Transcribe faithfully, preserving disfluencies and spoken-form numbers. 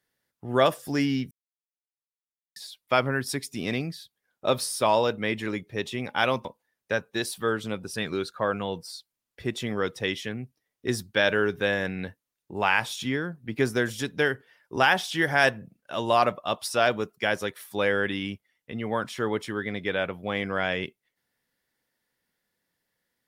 roughly five hundred sixty innings of solid major league pitching. I don't think that this version of the Saint Louis Cardinals pitching rotation is better than last year, because there's just there last year had a lot of upside with guys like Flaherty, and you weren't sure what you were going to get out of Wainwright.